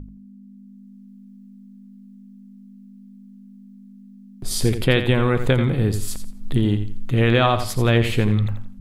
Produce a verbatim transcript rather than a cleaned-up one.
Circadian rhythm is the daily oscillation